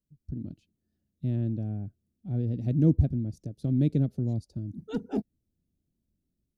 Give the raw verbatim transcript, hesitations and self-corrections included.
pretty much. And uh, I had, had no pep in my step, so I'm making up for lost time.